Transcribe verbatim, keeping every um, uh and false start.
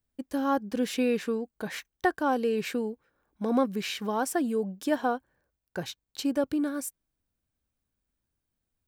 एतादृशेषु कष्टकालेषु मम विश्वासयोग्यः कश्चिदपि नास्ति।